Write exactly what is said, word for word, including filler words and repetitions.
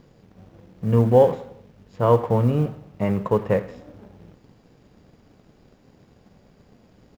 Nubox Saucony and Kotex